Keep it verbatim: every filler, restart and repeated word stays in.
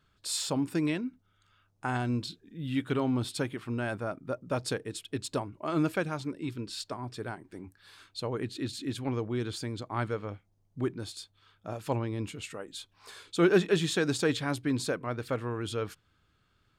something in, and you could almost take it from there that, that that's it, it's it's done. And the Fed hasn't even started acting. So it's it's it's one of the weirdest things I've ever witnessed uh, following interest rates. So as, as you say, the stage has been set by the Federal Reserve.